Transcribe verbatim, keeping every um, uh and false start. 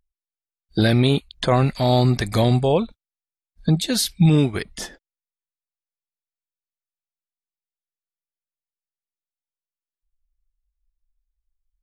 Let me turn on the gumball and just move it.